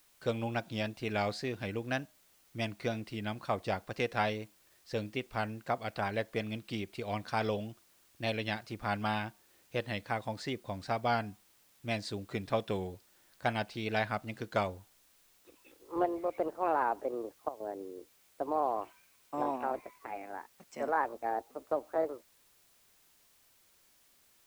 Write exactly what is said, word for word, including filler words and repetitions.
เครื่องนุ่งนักเรียนที่ลาวซื้อให้ลูกนั้นแม่นเครื่องที่นําเข้าจากประเทศไทยซึ่งติดพันกับอัตราแลกเปลี่ยนเงินกีบที่อ่อนค่าลงในระยะที่ผ่านมาเฮ็ดให้ค่าของชีพของชาวบ้านแม่นสูงขึ้นเท่าโตขณะที่รายรับยังคือเก่ามันบ่เป็นของลาวเป็นของเงินสมอนําเข้าจากไทยล่ะโซลาร์ก็ทบๆขึ้น